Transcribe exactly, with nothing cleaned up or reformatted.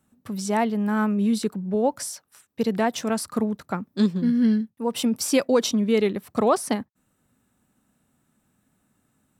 взяли на Music Box в передачу «Раскрутка». Угу. Угу. В общем, все очень верили в кроссы.